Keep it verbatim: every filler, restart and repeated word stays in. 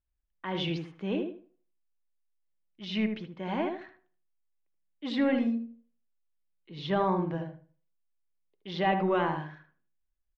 ajusté, Jupiter, joli, jambe, jaguar,